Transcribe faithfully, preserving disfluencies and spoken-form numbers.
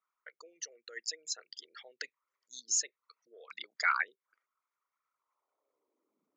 公眾對精神健康的意識和了解